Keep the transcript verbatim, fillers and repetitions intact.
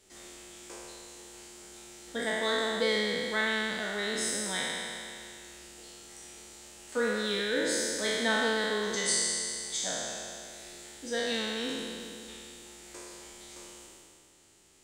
Like I've been running a race in like for years, like not being able to just chill. Is that you know what I mean?